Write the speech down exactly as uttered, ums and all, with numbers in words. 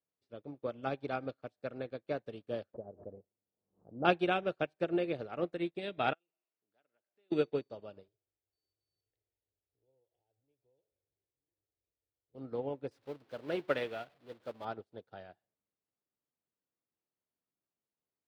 इस रकम को अल्लाह की राह में खर्च करने का क्या तरीका इख्तियार करें। अल्लाह की राह में खर्च करने के हजारों तरीके हैं, बहरहाल घर रखते हुए कोई तौबा नहीं। वो आदमी को उन लोगों के सुपुर्द करना ही पड़ेगा जिनका माल उसने खाया है।